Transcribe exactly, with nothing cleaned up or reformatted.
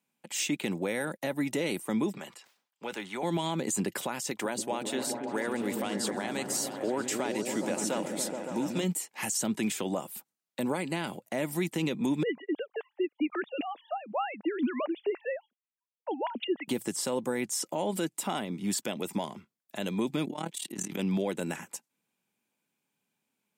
she can wear every day from Movement. Whether your mom is into classic dress watches, rare and refined ceramics, or tried and true bestsellers, Movement has something she'll love. And right now, everything at Movement is up to fifty percent off site-wide during their Mother's Day sale. A watch is a gift that celebrates all the time you spent with mom. And a Movement watch is even more than that.